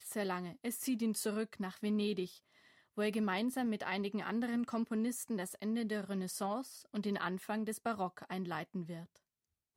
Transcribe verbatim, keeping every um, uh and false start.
sehr lange. Es zieht ihn zurück nach Venedig, wo er gemeinsam mit einigen anderen Komponisten das Ende der Renaissance und den Anfang des Barock einleiten wird.